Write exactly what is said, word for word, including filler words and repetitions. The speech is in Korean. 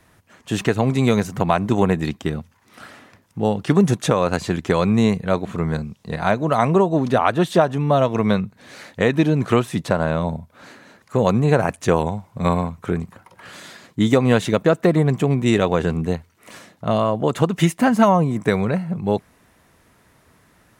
주식회사 홍진경에서 더 만두 보내드릴게요. 뭐 기분 좋죠. 사실 이렇게 언니라고 부르면. 예, 알고 안 그러고 이제 아저씨 아줌마라고 그러면 애들은 그럴 수 있잖아요. 그 언니가 낫죠. 어, 그러니까. 이경여 씨가 뼈 때리는 쫑디라고 하셨는데, 어, 뭐 저도 비슷한 상황이기 때문에 뭐